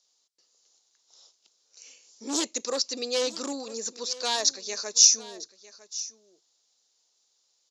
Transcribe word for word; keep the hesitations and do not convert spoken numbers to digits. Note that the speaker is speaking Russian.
Нет, ты просто меня игру не запускаешь, как я хочу.